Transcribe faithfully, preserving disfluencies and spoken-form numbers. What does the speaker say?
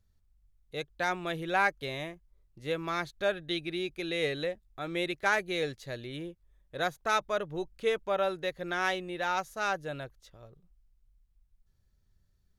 एकटा महिलाकेँ जे मास्टर डिग्रीक लेल अमेरिका गेल छलीह, रस्ता पर भुक्खे पड़ल देखनाइ निराशाजनक छल।